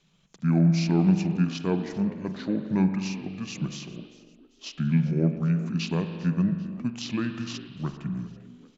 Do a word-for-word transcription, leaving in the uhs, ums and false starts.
The old servants of the establishment had short notice of dismissal. Still more brief is that given to its latest retinue.